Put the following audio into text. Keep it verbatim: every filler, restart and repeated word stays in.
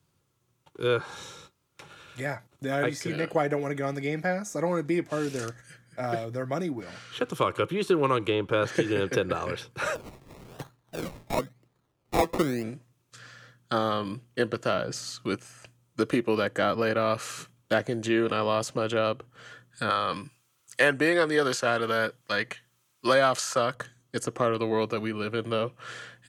Ugh. Yeah. Now, have I you seen, Nick, why I don't want to get on the Game Pass? I don't want to be a part of their uh, their money wheel. Shut the fuck up. You just didn't want on Game Pass because you didn't have ten dollars. I, I can um, empathize with the people that got laid off back in June. I lost my job. Um, and being on the other side of that, like, layoffs suck. It's a part of the world that we live in, though.